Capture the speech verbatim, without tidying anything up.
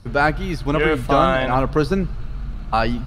Baggies, whenever you're, you're done and out of prison, uh, you